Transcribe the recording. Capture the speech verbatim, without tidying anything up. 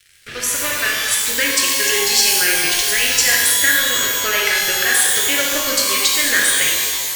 Podstawowa studenci, którzy dzisiaj mają jeszcze zajęcia, staną w kolejkach do kasy dopiero po godzinie czternastej.